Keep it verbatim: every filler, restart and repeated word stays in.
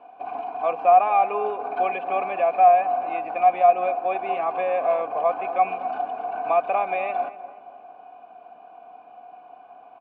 और सारा आलू कोल्ड स्टोर में जाता है। ये जितना भी आलू है, कोई भी यहाँ पे बहुत ही कम मात्रा में